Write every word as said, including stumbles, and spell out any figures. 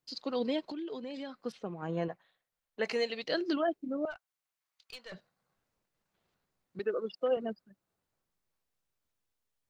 تكون أغنية كل أغنية ليها قصة معينة، لكن اللي بيتقال دلوقتي اللي هو إيه ده؟ بتبقى مش طايق نفسك.